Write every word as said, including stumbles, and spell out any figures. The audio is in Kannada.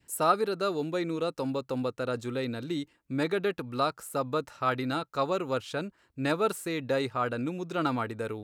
ಸಾವಿರದ ಒಂಬೈನೂರ ತೊಂಬತ್ತೊಂಬತ್ತರ ಜುಲೈನಲ್ಲಿ, ಮೆಗಡೆಟ್ ಬ್ಲಾಕ್ ಸಬ್ಬಥ್ ಹಾಡಿನ cover version never say dye ಹಾಡನ್ನು ಮುದ್ರಣ ಮಾಡಿದರು.